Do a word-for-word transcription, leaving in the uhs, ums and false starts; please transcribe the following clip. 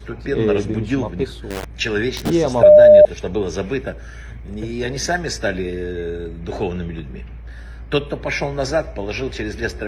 Постепенно разбудил в них человечное сострадание, то, что было забыто. И они сами стали духовными людьми. Тот, кто пошел назад, положил через лес